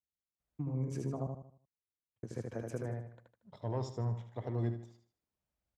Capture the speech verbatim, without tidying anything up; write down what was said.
وننزل نقعد في زي بتاعت زمان. خلاص تمام، فكرة حلوة جدا.